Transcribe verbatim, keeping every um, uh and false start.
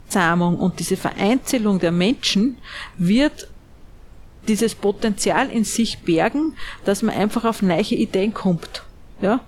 und diese Vereinzelung der Menschen wird dieses Potenzial in sich bergen, dass man einfach auf neue Ideen kommt. Ja?